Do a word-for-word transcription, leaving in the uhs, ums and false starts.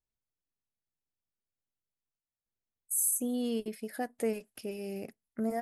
Sí, fíjate que me da